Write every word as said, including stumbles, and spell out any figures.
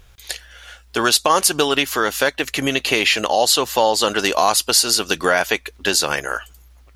The responsibility for effective communication also falls under the auspices of the graphic designer.